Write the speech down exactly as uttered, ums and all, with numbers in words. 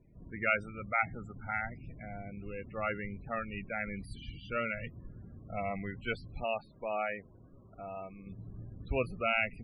the guys at the back of the pack, and we're driving currently down into Shoshone. Um, we've just passed by um, towards the back